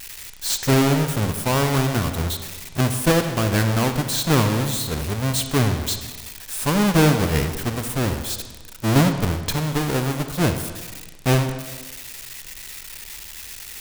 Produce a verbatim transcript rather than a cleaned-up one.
strewn from the faraway mountains, and fed by their melted snows and hidden springs, find their way through the forest, leap and tumble over the cliff, and